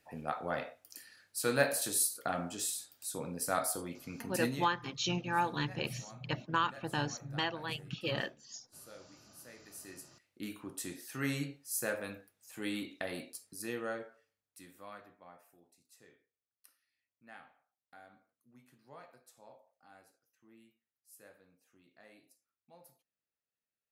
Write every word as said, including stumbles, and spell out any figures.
in that way. So let's just um, just sorting this out so we can continue. Would have won the Junior Olympics if not for those meddling kids. So we can say this is equal to three seven three eight zero divided by forty-two. Now, um, we could write the top as three seven three eight multiplied